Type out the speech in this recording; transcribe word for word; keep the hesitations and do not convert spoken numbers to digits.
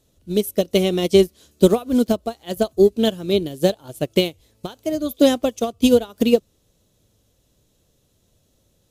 Miss करते हैं matches तो robin Uthappa as a opener हमें नजर आ सकते हैं। बात करें दोस्तों यहाँ पर चौथी और आखिरी